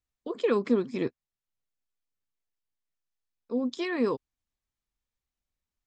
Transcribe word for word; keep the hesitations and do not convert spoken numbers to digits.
起きる起きる起きる。起きるよ。